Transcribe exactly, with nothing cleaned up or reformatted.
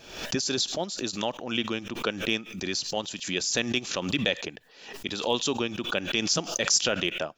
This response is not only going to contain the response which we are sending from the backend, it is also going to contain some extra data.